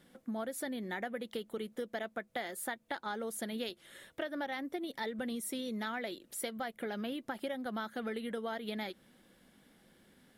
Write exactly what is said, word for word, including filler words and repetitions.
மொரிசனின் நடவடிக்கை குறித்து பெறப்பட்ட சட்ட ஆலோசனையை பிரதமர் ஆந்தனி அல்பனீசி நாளை செவ்வாய்க்கிழமை பகிரங்கமாக வெளியிடுவார் என